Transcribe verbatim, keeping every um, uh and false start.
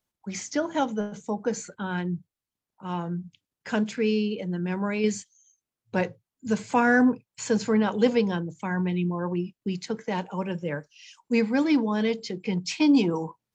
we still have the focus on um, country and the memories, but the farm, since we're not living on the farm anymore, we, we took that out of there. We really wanted to continue